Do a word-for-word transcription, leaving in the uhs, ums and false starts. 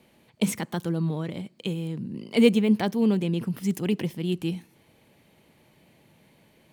è scattato l'amore e, ed è diventato uno dei miei compositori preferiti.